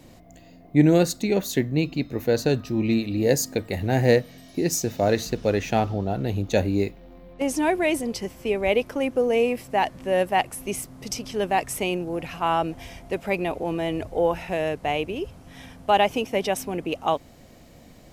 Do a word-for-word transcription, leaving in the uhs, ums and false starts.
University of Sydney की professor Jully लियस का कहना है कि इस सिफारिश से परेशान होना नहीं चाहिए। There's no reason to theoretically believe that the vac- this particular vaccine would harm the pregnant woman or her baby, but I think they just want to be ultra